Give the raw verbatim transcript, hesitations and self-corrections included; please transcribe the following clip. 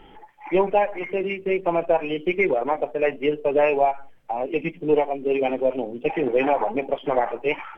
एउटा यसरी चाहिँ समाचार लेखेकै भरमा कसैलाई जेल सजाय वा यति ठुलो रकम जरिवाना गर्नुहुन्छ कि हुँदैन भन्ने प्रश्नबाट चाहिँ